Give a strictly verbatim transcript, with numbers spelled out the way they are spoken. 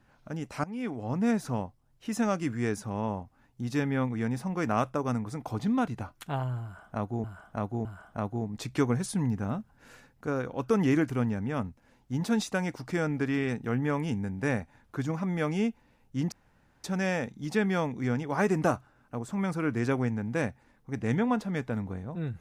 아니 당이 원해서 희생하기 위해서 이재명 의원이 선거에 나왔다고 하는 것은 거짓말이다. 아. 하고, 아. 하고, 아. 하고 직격을 했습니다. 그러니까 어떤 예를 들었냐면 인천시당의 국회의원들이 열 명이 있는데 그중 한 명이 인천에 이재명 의원이 와야 된다라고 성명서를 내자고 했는데 거기 네 명만 참여했다는 거예요. 음.